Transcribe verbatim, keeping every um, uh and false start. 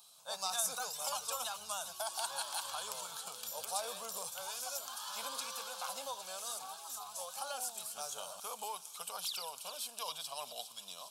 네, 그냥 딱 적정 양만. 네, 과유불급. 어, 과유불급. 왜냐면은 기름지기 때문에 많이 먹으면은 또 탈날 수도 있어요. 맞아. 그거 뭐 결정하시죠. 저는 심지어 어제 장어를 먹었거든요.